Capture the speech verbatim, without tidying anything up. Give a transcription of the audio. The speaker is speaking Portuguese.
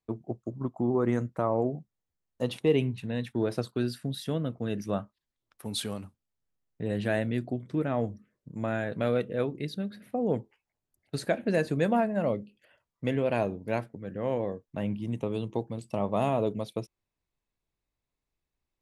o, o público oriental é diferente, né? Tipo, essas coisas funcionam com eles lá. Funciona. É, já é meio cultural. Mas, mas é, é o- isso mesmo que você falou. Se os caras fizessem o mesmo Ragnarok, melhorado, gráfico melhor, na engine talvez um pouco menos travado, algumas